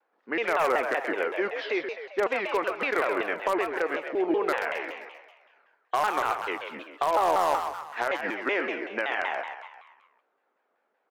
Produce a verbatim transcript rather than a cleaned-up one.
Minä olen kätilö yksi ja viikon virallinen palintami kuuluu näin. Anna eki, have you really now?